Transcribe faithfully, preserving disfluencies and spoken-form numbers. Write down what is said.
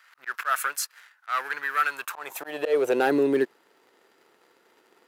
your preference. Uh, we're going to be running the twenty-three today with a nine millimeter